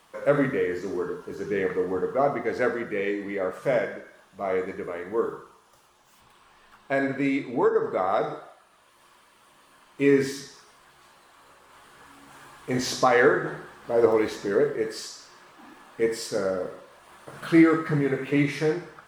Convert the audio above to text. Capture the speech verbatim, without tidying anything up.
Every day is the word is a day of the Word of God, because every day we are fed by the divine Word. And the Word of God is inspired by the Holy Spirit. It's it's a, a clear communication